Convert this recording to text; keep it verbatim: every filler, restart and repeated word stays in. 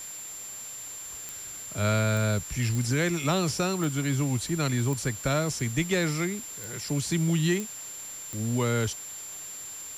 Euh, puis je vous dirais, l'ensemble du réseau routier dans les autres secteurs, c'est dégagé, euh, chaussée mouillée ou euh,